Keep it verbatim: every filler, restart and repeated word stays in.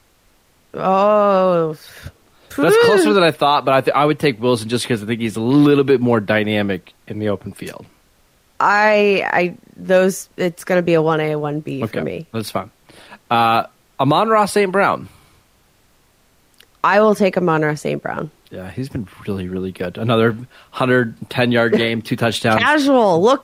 Oh, that's closer than I thought, but I th- I would take Wilson just because I think he's a little bit more dynamic in the open field. I I those it's going to be a one A, one B okay, for me. That's fine. Uh, Amon-Ra Saint Brown. I will take Amon-Ra Saint Brown. Yeah, he's been really, really good. Another one hundred ten yard game, two touchdowns. Casual. Look